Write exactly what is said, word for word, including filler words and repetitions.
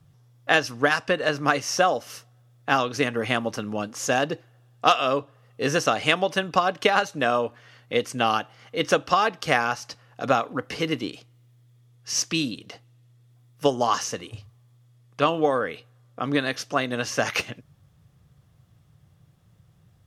As rapid as myself, Alexander Hamilton once said. Uh-oh, is this a Hamilton podcast? No, it's not. It's a podcast about rapidity, speed, velocity. Don't worry, I'm going to explain in a second.